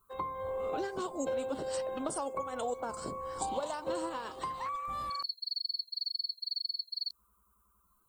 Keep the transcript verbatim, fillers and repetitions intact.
Wala na akong liba. Mas ako kumain ng utak. Wala nga.